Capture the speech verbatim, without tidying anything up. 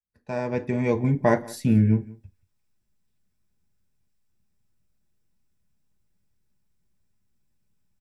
Tá, vai ter algum impacto sim, viu?